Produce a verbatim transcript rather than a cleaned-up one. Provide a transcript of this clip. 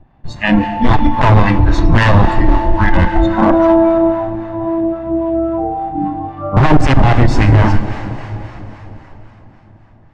and you'll be following this biology right out of his couch. Ramsey obviously has